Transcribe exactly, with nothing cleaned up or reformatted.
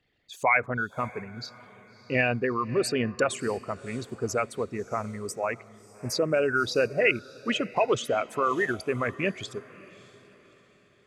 five hundred companies, and they were mostly industrial companies because that's what the economy was like. And some editor said, hey, we should publish that for our readers. They might be interested.